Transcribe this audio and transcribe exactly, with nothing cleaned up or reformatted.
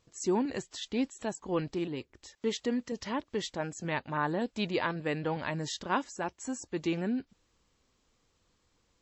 Korruption ist stets das Grunddelikt. Bestimmte Tatbestandsmerkmale, die die Anwendung eines Strafsatzes bedingen,